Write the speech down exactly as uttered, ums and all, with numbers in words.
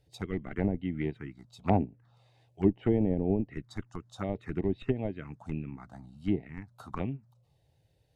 대책을 마련하기 위해서이겠지만 올 초에 내놓은 대책조차 제대로 시행하지 않고 있는 마당이기에 그건